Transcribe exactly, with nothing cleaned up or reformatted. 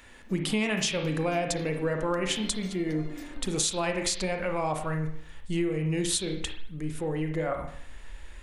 We can and shall be glad to make reparation to you to the slight extent of offering you a new suit before you go.